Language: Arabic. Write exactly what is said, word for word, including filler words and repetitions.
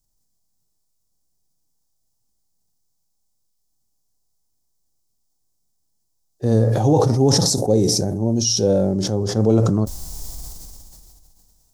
آه، هو هو شخص كويس يعني، هو مش آه، مش مش انا بقول لك ان هو